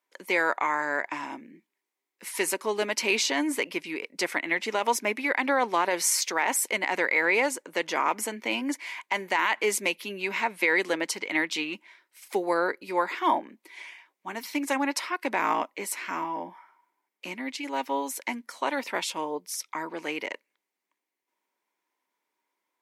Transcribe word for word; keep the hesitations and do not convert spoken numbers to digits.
There are um, physical limitations that give you different energy levels. Maybe you're under a lot of stress in other areas, the jobs and things, and that is making you have very limited energy for your home. One of the things I want to talk about is how energy levels and clutter thresholds are related.